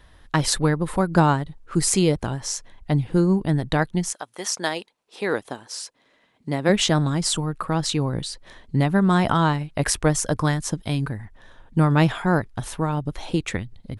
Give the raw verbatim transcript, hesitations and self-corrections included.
I swear before God, who seeth us, and who in the darkness of this night heareth us, never shall my sword cross yours, never my eye express a glance of anger, nor my heart a throb of hatred against